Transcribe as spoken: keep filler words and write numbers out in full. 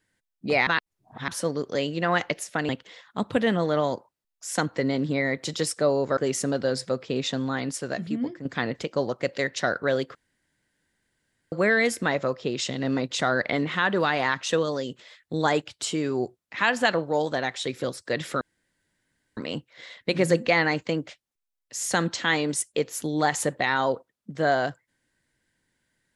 Yeah, absolutely. You know what? It's funny. Like I'll put in a little something in here to just go over some of those vocation lines so that mm-hmm. people can kind of take a look at their chart really quick. Where is my vocation in my chart, and how do I actually like to, how is that a role that actually feels good for me? Because again, I think sometimes it's less about the